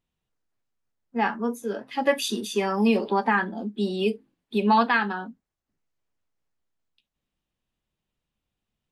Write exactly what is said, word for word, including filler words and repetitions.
两个字，它的体型有多大呢？比比猫大吗？